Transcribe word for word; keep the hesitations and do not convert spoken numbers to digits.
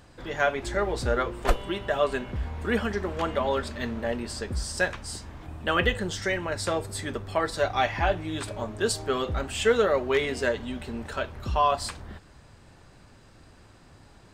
We have a turbo setup for three thousand three hundred one dollars and ninety-six cents. Now I did constrain myself to the parts that I have used on this build. I'm sure there are ways that you can cut cost